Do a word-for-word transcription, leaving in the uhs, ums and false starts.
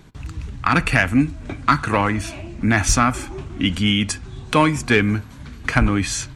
Ar y cefn ac roedd, nesaf, i gyd, doedd dim cynnwys